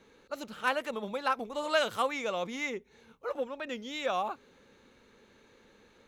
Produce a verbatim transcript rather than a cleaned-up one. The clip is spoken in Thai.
แล้วสุดท้ายแล้วเกิดผมไม่รักผมก็ต้องเลิกกับเขาอีกเหรอพี่แล้วผมต้องเป็นอย่างนี้เหรอ